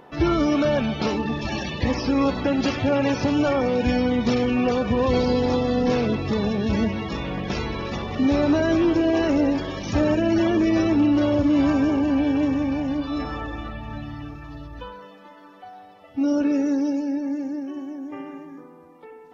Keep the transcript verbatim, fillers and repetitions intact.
수없던 저편에서 너를 불러볼게 내 맘대로 사랑하는 너를 너를